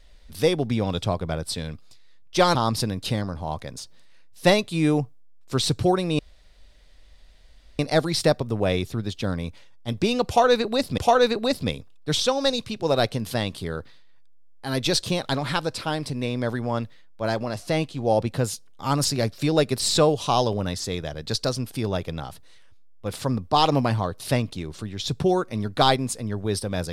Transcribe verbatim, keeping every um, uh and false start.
They will be on to talk about it soon. John Thompson and Cameron Hawkins. Thank you for supporting me in every step of the way through this journey and being a part of it with me. Part of it with me. There's so many people that I can thank here, and I just can't, I don't have the time to name everyone, but I want to thank you all because, honestly, I feel like it's so hollow when I say that. It just doesn't feel like enough. But from the bottom of my heart, thank you for your support and your guidance and your wisdom as I